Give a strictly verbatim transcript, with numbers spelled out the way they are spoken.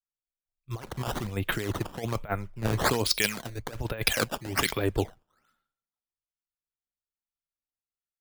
Mike Mattingly created former band Nelly Thorskin and the Deviled Egghead music label.